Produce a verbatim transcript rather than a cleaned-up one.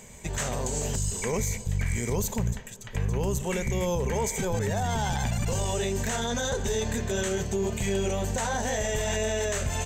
रोज? ये रोज कौन है? रोज बोले तो रोज फ्लेवर यार। बोरिंग खाना देख कर तू क्यों रोता है?